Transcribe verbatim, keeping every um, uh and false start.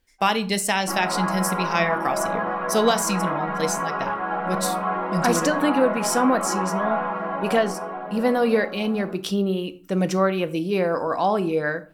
body dissatisfaction tends to be higher across the year. So less seasonal in places like that, which I still think it would be somewhat seasonal because even though you're in your bikini the majority of the year or all year,